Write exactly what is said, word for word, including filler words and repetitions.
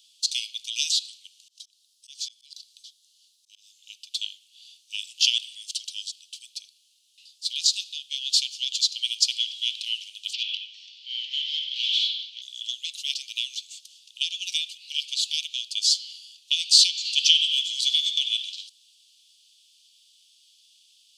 scheme that the last government put P F C welcomed it um, at the time uh, in January of two thousand twenty. So let's not now be all self-righteous coming and saying you're a great guardian and defender. You're recreating the narrative. And I don't want to get into a political spat about this. I accept the genuine views of everybody in it.